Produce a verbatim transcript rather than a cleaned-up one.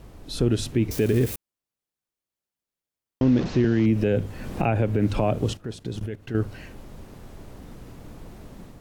so to speak, that if the atonement theory that I have been taught was Christus Victor,